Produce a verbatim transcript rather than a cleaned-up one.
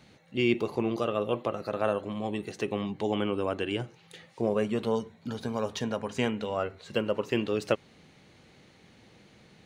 Y pues con un cargador para cargar algún móvil que esté con un poco menos de batería. Como veis, yo todos los tengo al ochenta por ciento, al setenta por ciento. Esta